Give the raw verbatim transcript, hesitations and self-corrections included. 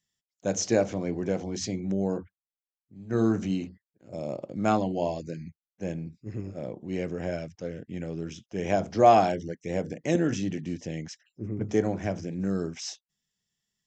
That's definitely we're definitely seeing more nervy uh, Malinois than than hmm uh, we ever have. The, you know, there's they have drive, like they have the energy to do things, but hmm they don't have the nerves.